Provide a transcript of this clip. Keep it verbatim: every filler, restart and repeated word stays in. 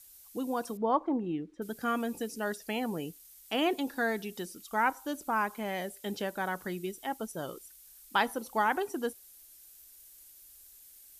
We want to welcome you to the Common Sense Nurse family and encourage you to subscribe to this podcast and check out our previous episodes. By subscribing to this